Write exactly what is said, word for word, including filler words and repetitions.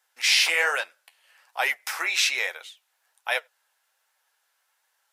sharing. I appreciate it. I